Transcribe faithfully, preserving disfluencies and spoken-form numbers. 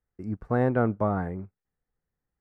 that you planned on buying